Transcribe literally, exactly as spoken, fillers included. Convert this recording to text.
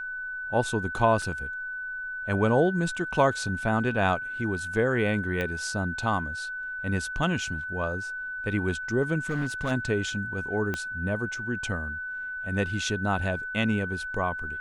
also the cause of it. And when old Mister Clarkson found it out, he was very angry at his son Thomas, and his punishment was that he was driven from his plantation with orders never to return, and that he should not have any of his property.